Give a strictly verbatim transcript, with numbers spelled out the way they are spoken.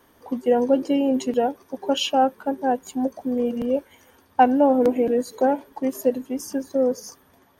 Kugira ngo ajye yinjira uko ashaka ntakimukumiriye, anoroherezwa kuri serivisi zose.